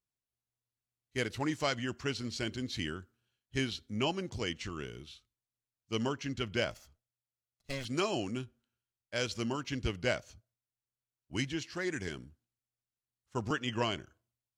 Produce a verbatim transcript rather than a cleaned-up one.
He had a twenty-five year prison sentence here. His nomenclature is the Merchant of Death. He's known as the Merchant of Death. We just traded him for Brittany Griner.